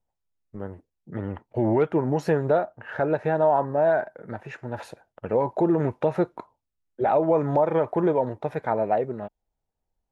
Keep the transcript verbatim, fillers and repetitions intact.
من من قوته الموسم ده خلى فيها نوعا ما مفيش منافسة، اللي هو كله متفق. لأول مرة كله يبقى متفق على لعيب انه